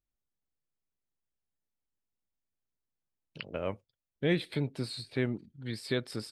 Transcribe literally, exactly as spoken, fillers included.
Ja. Nee, ich finde das System, wie es jetzt ist,